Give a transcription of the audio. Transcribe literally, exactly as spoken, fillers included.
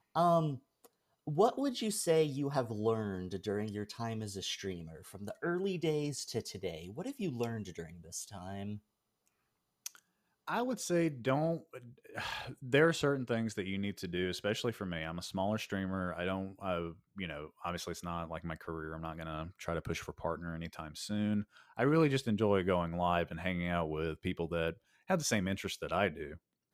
Um, what would you say you have learned during your time as a streamer from the early days to today? What have you learned during this time? I would say don't. There are certain things that you need to do, especially for me. I'm a smaller streamer. I don't, uh, you know, obviously it's not like my career. I'm not going to try to push for partner anytime soon. I really just enjoy going live and hanging out with people that have the same interests that I do.